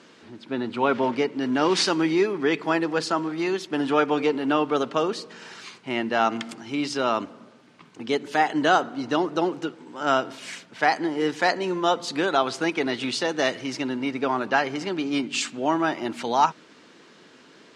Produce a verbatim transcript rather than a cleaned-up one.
It's been enjoyable getting to know some of you, reacquainted with some of you. It's been enjoyable getting to know Brother Post, and um, he's um, getting fattened up. You don't don't uh, fatten, fattening him up's good. I was thinking as you said that he's going to need to go on a diet. He's going to be eating shawarma and falafel.